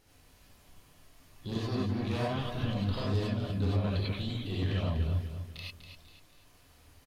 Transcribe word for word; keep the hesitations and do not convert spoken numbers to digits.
Les bulgares terminent troisième devant la Turquie et l'Irlande.